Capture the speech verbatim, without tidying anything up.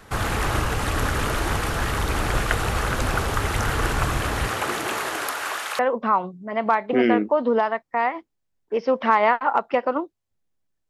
कर उठाऊं, मैंने बाल्टी में कर हम्म को धुला रखा है, इसे उठाया, अब क्या करूं?